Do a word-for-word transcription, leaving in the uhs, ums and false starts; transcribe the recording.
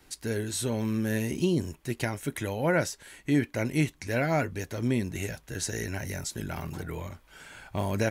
som inte kan förklaras utan ytterligare arbete av myndigheter, säger den här Jens Nylander då. Ja,